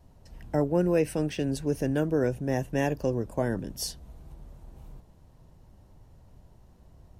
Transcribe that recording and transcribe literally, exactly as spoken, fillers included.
are one-way functions with a number of mathematical requirements.